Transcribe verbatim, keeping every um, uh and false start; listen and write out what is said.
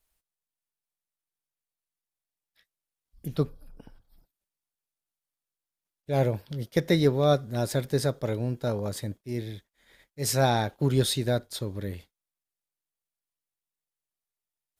Y tú, claro, ¿y qué te llevó a, a hacerte esa pregunta o a sentir esa curiosidad sobre?